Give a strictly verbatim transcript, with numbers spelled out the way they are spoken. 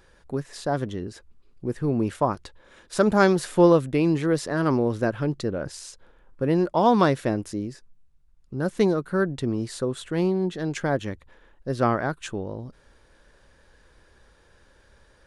with savages, with whom we fought, sometimes full of dangerous animals that hunted us. But in all my fancies, nothing occurred to me so strange and tragic as our actual